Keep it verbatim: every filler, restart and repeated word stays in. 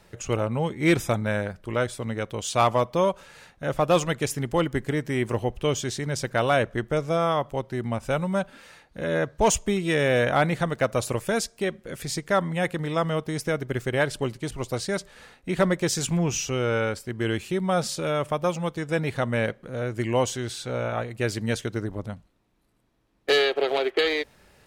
εξ ουρανού ήρθανε τουλάχιστον για το Σάββατο. Ε, φαντάζομαι και στην υπόλοιπη Κρήτη οι βροχοπτώσεις είναι σε καλά επίπεδα από ό,τι μαθαίνουμε. Ε, πώς πήγε, αν είχαμε καταστροφές, και φυσικά μια και μιλάμε ότι είστε αντιπεριφερειάρχης πολιτικής προστασίας, είχαμε και σεισμούς ε, στην περιοχή μας. Ε, φαντάζομαι ότι δεν είχαμε ε, δηλώσεις ε, για ζημιές και οτιδήποτε. Ε, πραγματικά